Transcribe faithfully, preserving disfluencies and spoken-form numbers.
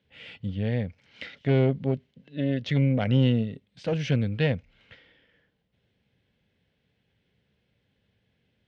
이게 그 뭐 이 지금 많이 써 주셨는데